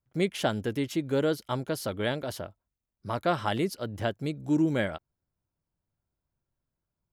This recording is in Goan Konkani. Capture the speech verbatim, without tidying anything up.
आत्मीक शांततेची गरज आमकां सगळ्यांक आसा. म्हाका हालींच अध्यात्मीक गुरू मेळ्ळा.